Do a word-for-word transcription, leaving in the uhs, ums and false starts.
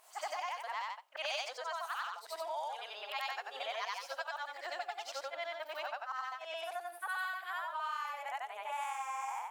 现在แบบเด็กๆจะช่วยสามชั่วโมงมีมีให้แบบมีหลายๆชุดก็ต้องคือมันเป็นชุดนึงแบบว่าที่สั้นๆฮาวายแบบไหนแก